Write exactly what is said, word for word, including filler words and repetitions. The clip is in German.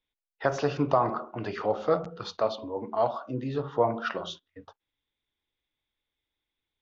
Herzlichen Dank, und ich hoffe, dass das morgen auch in dieser Form beschlossen wird.